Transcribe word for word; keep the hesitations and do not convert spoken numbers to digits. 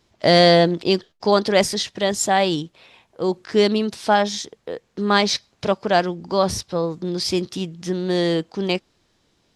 Ahm, encontro essa esperança aí. O que a mim me faz eh, mais procurar o gospel no sentido de me conectar